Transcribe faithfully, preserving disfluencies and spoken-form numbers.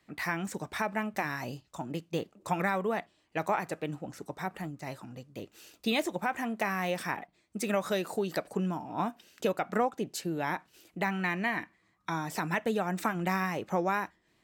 ทั้งสุขภาพร่างกายของเด็กๆของเราด้วยแล้วก็อาจจะเป็นห่วงสุขภาพทางใจของเด็กๆทีนี้สุขภาพทางกายค่ะจริงๆเราเคยคุยกับคุณหมอเกี่ยวกับโรคติดเชื้อดังนั้นน่ะสามารถไปย้อนฟังได้เพราะว่า